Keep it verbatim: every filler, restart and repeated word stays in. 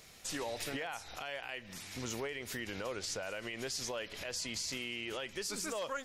Few alternates. Yeah, I, I was waiting for you to notice that. I mean, this is like S E C. Like this, this is, is the.